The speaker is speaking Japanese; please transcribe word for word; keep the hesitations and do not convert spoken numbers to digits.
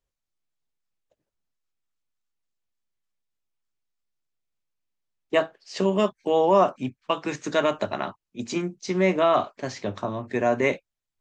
いや、小学校はいっぱくふつかだったかな。いちにちめが確か鎌倉で、